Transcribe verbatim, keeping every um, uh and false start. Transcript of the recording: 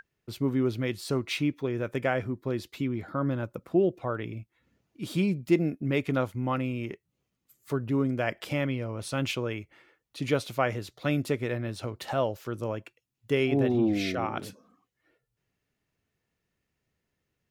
this movie was made so cheaply that the guy who plays Pee Wee Herman at the pool party, he didn't make enough money for doing that cameo essentially to justify his plane ticket and his hotel for the like day Ooh. that he shot.